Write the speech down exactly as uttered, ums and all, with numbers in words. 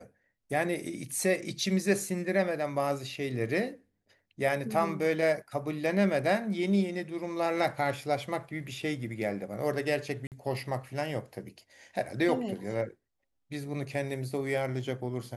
Yani içse içimize sindiremeden bazı şeyleri, yani Hı tam hı. böyle kabullenemeden yeni yeni durumlarla karşılaşmak gibi bir şey gibi geldi bana. Orada gerçek bir koşmak falan yok tabii ki. Herhalde yoktur ya Evet. da biz bunu kendimize uyarlayacak olursak